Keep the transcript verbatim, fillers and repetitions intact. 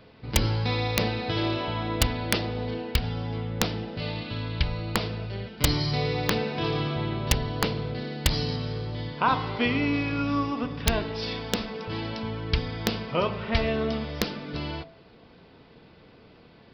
I feel the touch of hands